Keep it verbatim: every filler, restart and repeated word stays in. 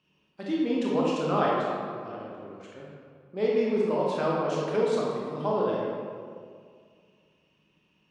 I didn't mean to watch tonight, replied Matryoshka. Maybe with God's help I shall kill something for the holiday.